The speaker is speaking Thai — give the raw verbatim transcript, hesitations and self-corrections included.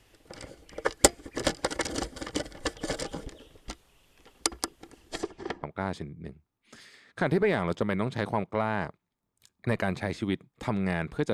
ความกล้าชนิดหนึ่งขณะที่บางอย่างเราจำเป็นต้องใช้ความกล้าในการใช้ชีวิตทำงานเพื่อจะ